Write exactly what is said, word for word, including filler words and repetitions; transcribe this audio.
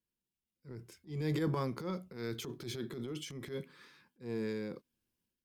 Evet, I N G Bank'a e, çok teşekkür ediyoruz. Çünkü e,